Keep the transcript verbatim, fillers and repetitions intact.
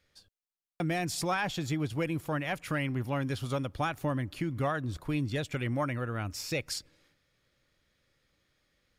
A man slashed as he was waiting for an F train. We've learned this was on the platform in Kew Gardens, Queens, yesterday morning, right around six.